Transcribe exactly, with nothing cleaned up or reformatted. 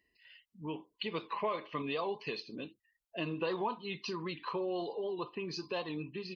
will give a quote from the Old Testament, and they want you to recall all the things that that envisages